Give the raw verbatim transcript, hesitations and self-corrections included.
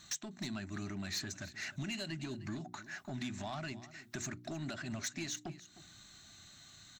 Stop nie, my broer en my suster. Moenie dat dit jou blok om die waarheid te verkondig en nog steeds op